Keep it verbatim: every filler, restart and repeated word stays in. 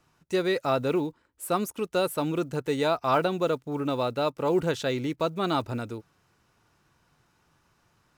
ತ್ಯವೇ ಆದರೂ ಸಂಸ್ಕೃತ ಸಮೃದ್ಧತೆಯ ಆಡಂಬರಪೂರ್ಣವಾದ ಪ್ರೌಢಶೈಲಿ ಪದ್ಮನಾಭನದು.